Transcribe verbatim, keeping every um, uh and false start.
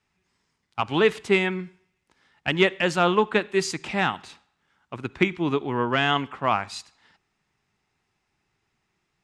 uplift him. And yet, as I look at this account of the people that were around Christ,